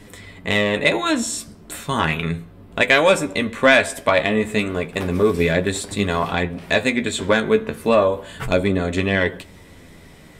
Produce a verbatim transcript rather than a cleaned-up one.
and it was fine. Like, I wasn't impressed by anything, like, in the movie. I just, you know, I I think it just went with the flow of, you know, generic